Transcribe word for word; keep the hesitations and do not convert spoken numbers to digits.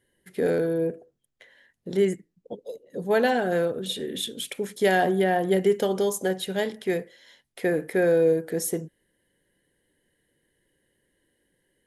Que les voilà, heu, je je je trouve qu'il y a il y a il y a des tendances naturelles que que que que c'est